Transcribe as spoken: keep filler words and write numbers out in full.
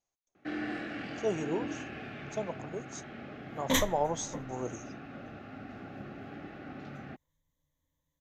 Tagrudt d taneqlet neɣ tameɣrust n ubrid.